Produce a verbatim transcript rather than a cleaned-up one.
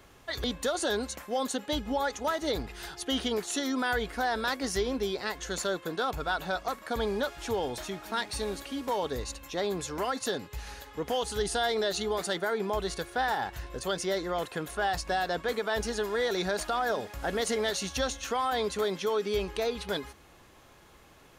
He doesn't want a big white wedding. Speaking to Marie Claire magazine, the actress opened up about her upcoming nuptials to Klaxons keyboardist James Wrighton, reportedly saying that she wants a very modest affair. The twenty-eight-year-old confessed that a big event isn't really her style, admitting that she's just trying to enjoy the engagement.